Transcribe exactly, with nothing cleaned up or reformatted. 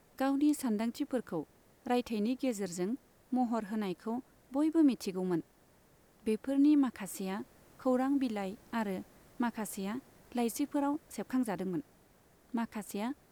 गावनि सानदांथिफोरखौ रायथाइनि गेजेरजों महर होनायखौ बयबो मिथिगौमोन। बेफोरनि माखासेया खौरां बिलाइ आरो माखासेया लाइसिफोराव सेबखांजादोंमोन। माखासेया